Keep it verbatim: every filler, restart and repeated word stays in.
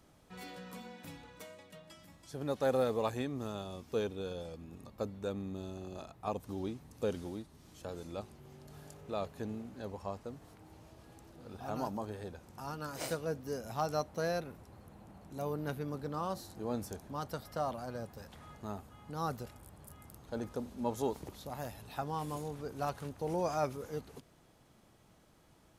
شفنا طير ابراهيم، طير قدم عرض قوي، طير قوي شهد الله، لكن يا ابو خاتم الحمام ما في حيله. انا اعتقد هذا الطير لو انه في مقناص يونسك، ما تختار عليه طير. آه. نادر، خليك مبسوط. صحيح الحمامه مو ب... لكن طلوعه